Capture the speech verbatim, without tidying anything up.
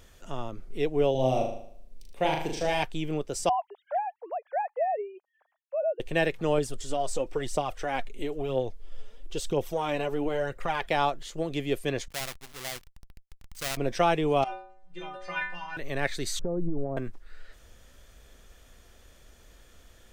Um, it will uh, crack the track even with the softest track from like Track Daddy. The Kinetic Noise, which is also a pretty soft track, it will just go flying everywhere, crack out, just won't give you a finished product that you like. So I'm going to try to uh, get on the tripod and actually show you one